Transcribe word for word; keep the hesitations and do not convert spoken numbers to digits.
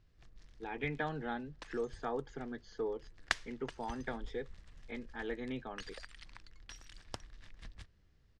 Ladintown Run flows south from its source into Fawn Township in Allegheny County.